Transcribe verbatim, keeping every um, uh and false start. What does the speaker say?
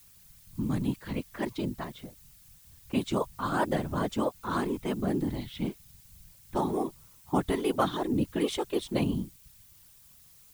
મને ખરેખર ચિંતા છે કે જો આ દરવાજો આ રીતે બંધ રહેશે તો હું હોટલની બહાર નીકળી શકીશ નહીં.